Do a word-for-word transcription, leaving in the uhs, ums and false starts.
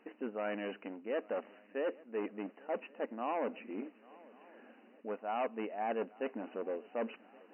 designers can get the fit, the, the touch technology without the added thickness of those substrates.